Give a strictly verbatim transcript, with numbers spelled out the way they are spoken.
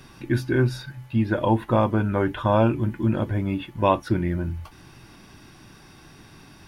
Ist es, diese Aufgabe neutral und unabhängig wahrzunehmen.